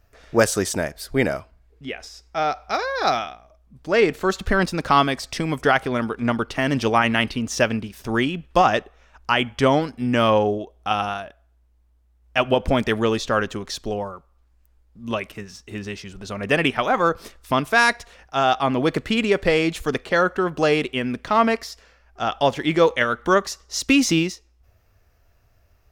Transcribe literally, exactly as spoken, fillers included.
Wesley Snipes. We know. Yes. Uh, ah, Blade, first appearance in the comics, Tomb of Dracula number, number ten in July nineteen seventy-three, but I don't know uh, at what point they really started to explore like his his issues with his own identity. However, fun fact, uh, on the Wikipedia page for the character of Blade in the comics, uh, alter ego Eric Brooks, species,